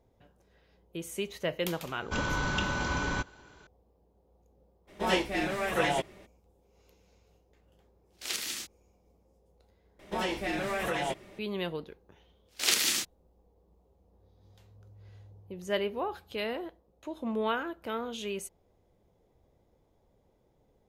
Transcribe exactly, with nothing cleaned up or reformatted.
Et c'est tout à fait normal. Like, uh, like, uh, puis numéro deux. Et vous allez voir que, pour moi, quand j'ai